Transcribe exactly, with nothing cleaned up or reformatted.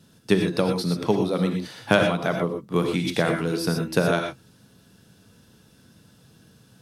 doing the dogs and the pools. I mean, her and my dad were, were huge gamblers, and uh,